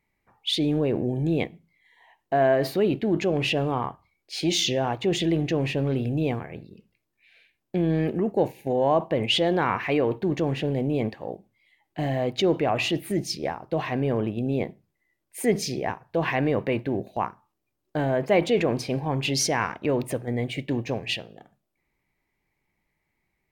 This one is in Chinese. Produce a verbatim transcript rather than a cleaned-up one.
是因为无念。呃，所以度众生啊，其实啊就是令众生离念而已。嗯，如果佛本身啊还有度众生的念头，呃，就表示自己啊都还没有离念，自己啊都还没有被度化。呃，在这种情况之下，又怎么能去度众生呢？